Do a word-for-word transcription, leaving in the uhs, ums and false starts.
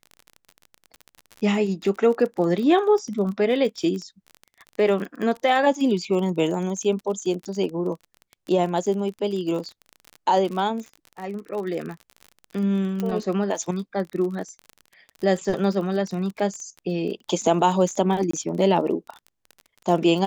Y ay, yo creo que podríamos romper el hechizo, pero no te hagas ilusiones, ¿verdad? No es cien por ciento seguro y además es muy peligroso. Además, hay un problema. Mm, no Uy, somos las únicas brujas, las, no somos las únicas eh, que están bajo esta maldición de la bruja. También